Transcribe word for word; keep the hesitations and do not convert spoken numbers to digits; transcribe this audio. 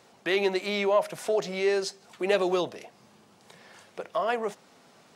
Being in the E U after forty years, we never will be. But I